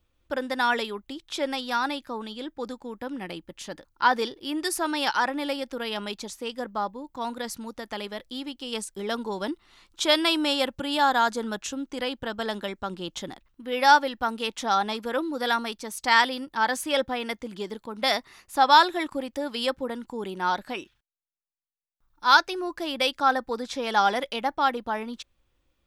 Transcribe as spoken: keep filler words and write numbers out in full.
பிறந்தநாளையொட்டி சென்னை யானைக்கவுனியில் பொதுக்கூட்டம் நடைபெற்றது. அதில் இந்து சமய அறநிலையத்துறை அமைச்சர் சேகர்பாபு, காங்கிரஸ் மூத்த தலைவர் E V K S Elangovan, Chennai mayor Priya Rajan மற்றும் திரை பிரபலங்கள் பங்கேற்றனர். விழாவில் பங்கேற்ற அனைவரும் முதலமைச்சர் ஸ்டாலின் அரசியல் பயணத்தில் எதிர்கொண்ட சவால்கள் குறித்து வியப்புடன் கூறினார்கள். அதிமுக இடைக்கால பொதுச் செயலாளர் எடப்பாடி பழனிசாமி